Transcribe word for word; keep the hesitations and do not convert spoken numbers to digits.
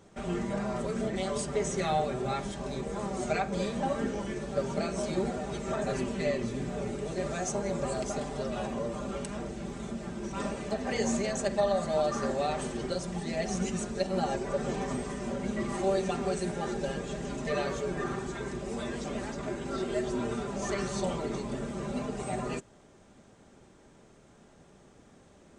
Foi um momento especial, eu acho que para mim, para o Brasil e para as mulheres. Vou levar essa lembrança da, da presença calorosa, eu acho, das mulheres nesse plenário também. Foi uma coisa importante, interagiu sem sombra de dúvida.